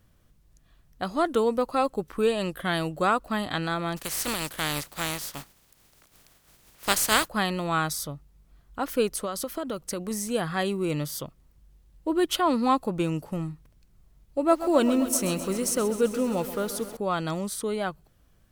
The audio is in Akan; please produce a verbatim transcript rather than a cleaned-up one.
Ɛhɔ de wobɛkɔ akɔpue nkran gua kwan anaa mankesem nkran kwan so. Fa saa kwan no wa so. Afei toa so fa Doctor Buzia Highway no so. Wobɛtwa wo ho akɔ benkum. Wobɛkɔ w'anim tee kosi sɛ wobɛduru Mmɔfra Sukuo a n'ahosuo yɛ